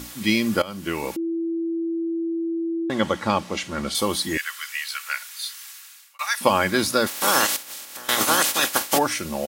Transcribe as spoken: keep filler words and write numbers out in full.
deemed undoable. Of accomplishment associated with these events. What I find is that inversely proportional